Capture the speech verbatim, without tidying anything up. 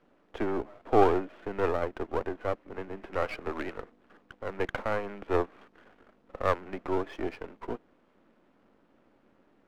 to pause in the light of what has happened in the international arena and the kinds of um, negotiation pro